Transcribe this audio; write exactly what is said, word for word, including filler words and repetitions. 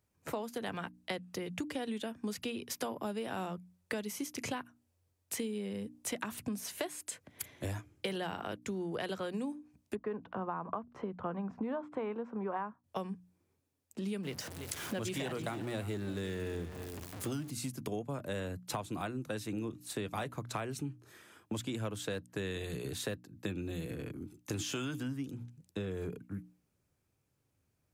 forestiller jeg mig, at øh, du, kære lytter, måske står og er ved at gøre det sidste klar til, til aftens fest. Ja. Eller du allerede nu begyndt at varme op til dronningens nytårstale, som jo er om lige om lidt. lidt måske er, er du i gang med at hælde øh, vride de sidste dråber af Thousand Island-dressingen ud til rejekokteilsen. Måske har du sat, øh, sat den, øh, den søde hvidvin øh,